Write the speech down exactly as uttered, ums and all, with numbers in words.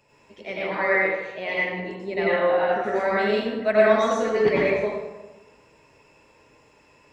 and art and, you know, uh, performing, but I'm also really grateful